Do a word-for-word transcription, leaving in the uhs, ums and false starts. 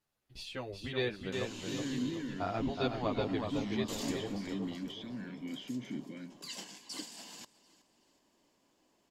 Mission Wilhelm a abondamment abordé le sujet de numéro.